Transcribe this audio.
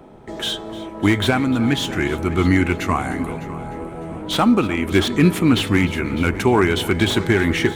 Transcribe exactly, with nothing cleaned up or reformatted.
We examine the mystery of the Bermuda Triangle. Some believe this infamous region, notorious for disappearing ship